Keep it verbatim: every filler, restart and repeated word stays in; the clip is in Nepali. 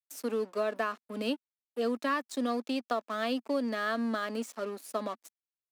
सुरु गर्दा हुने एउटा चुनौती तपाईँको नाम मानिसहरू समक्ष